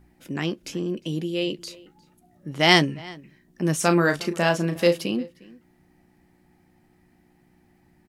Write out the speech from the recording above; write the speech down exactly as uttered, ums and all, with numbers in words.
nineteen eighty-eight. Then, in the summer of two thousand fifteen,